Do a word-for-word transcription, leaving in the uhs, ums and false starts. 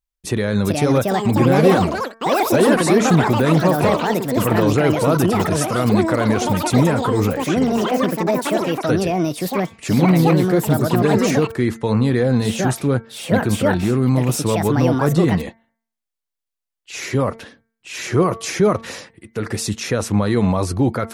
материального тела мгновенно. А я все еще никуда не попал. И продолжаю падать в этой странной кромешной тьме окружающей. Почему меня никак не покидает четкое и вполне реальное чувство неконтролируемого свободного падения? Черт, черт, черт! И только сейчас в моем мозгу, как